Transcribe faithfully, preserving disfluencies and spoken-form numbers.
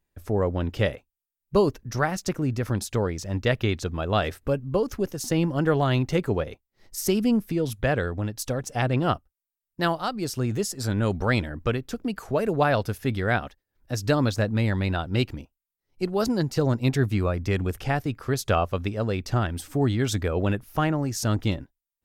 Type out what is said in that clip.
four oh one k. Both drastically different stories and decades of my life, but both with the same underlying takeaway. Saving feels better when it starts adding up. Now, obviously, this is a no-brainer, but it took me quite a while to figure out, as dumb as that may or may not make me. It wasn't until an interview I did with Kathy Kristoff of the L A Times four years ago when it finally sunk in.